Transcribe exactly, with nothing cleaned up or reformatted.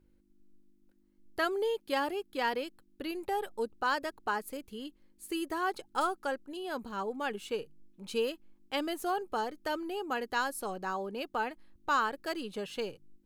તમને ક્યારેક ક્યારેક પ્રિન્ટર ઉત્પાદક પાસેથી સીધા જ અકલ્પનીય ભાવ મળશે, જે એમેઝોન પર તમને મળતા સોદાઓને પણ પાર કરી જશે.